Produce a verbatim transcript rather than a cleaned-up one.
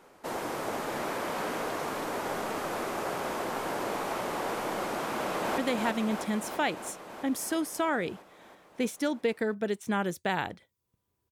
Are they having intense fights? I'm so sorry. They still bicker, but it's not as bad.